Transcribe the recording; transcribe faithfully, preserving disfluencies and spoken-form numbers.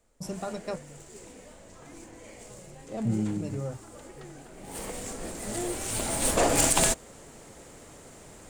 Sentado naquela. É muito hum. melhor.